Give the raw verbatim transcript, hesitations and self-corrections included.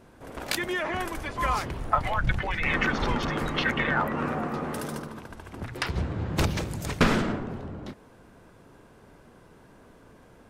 Give me a hand with this guy! I've marked the point of interest posting. Check it out.